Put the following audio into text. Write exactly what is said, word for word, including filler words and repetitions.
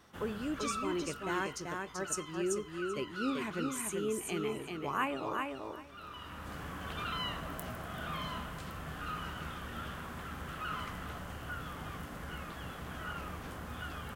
Or you just or you want to get back to the parts, to the parts of, you of you that you that haven't, you haven't seen, seen in, a, in a while. while.